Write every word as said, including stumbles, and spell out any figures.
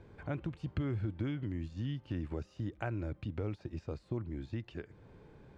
Un tout petit peu de musique et voici Anne Peebles et sa soul music.